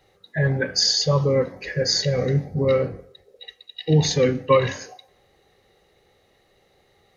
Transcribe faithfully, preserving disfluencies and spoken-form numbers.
and Subercaseaux were also both.